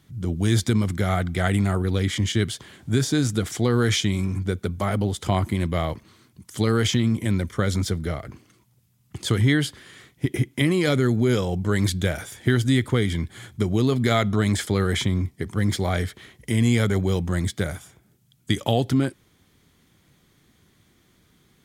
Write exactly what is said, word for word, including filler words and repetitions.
the wisdom of God guiding our relationships. This is the flourishing that the Bible is talking about, flourishing in the presence of God. So here's any other will brings death. Here's the equation. The will of God brings flourishing. It brings life. Any other will brings death. The ultimate